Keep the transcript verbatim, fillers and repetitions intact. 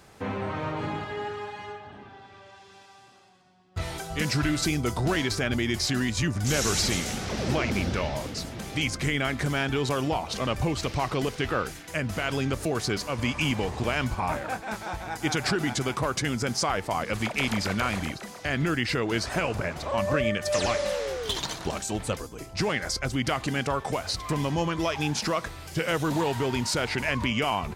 Introducing the greatest animated series you've never seen, Lightning Dogs. These canine commandos are lost on a post-apocalyptic Earth and battling the forces of the evil Glampire. It's a tribute to the cartoons and sci-fi of the eighties and nineties, and Nerdy Show is hell-bent on bringing it to life. Blocks sold separately. Join us as we document our quest from the moment lightning struck to every world-building session and beyond